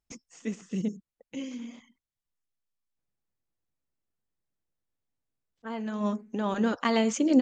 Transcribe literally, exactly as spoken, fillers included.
Sí, sí. Ah, no, no, no, a la de cine